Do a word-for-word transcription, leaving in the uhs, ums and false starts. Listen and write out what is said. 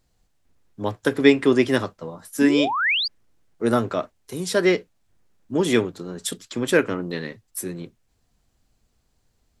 全く勉強できなかったわ。普通に、俺なんか、電車で文字読むとちょっと気持ち悪くなるんだよね、普通に。